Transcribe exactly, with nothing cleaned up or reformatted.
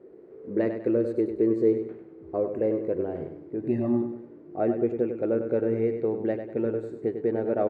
Black colour sketch pen से outline करना है। क्योंकि हम ऑयल पेस्टल कलर कर रहे हैं तो ब्लैक कलर स्केच पेन अगर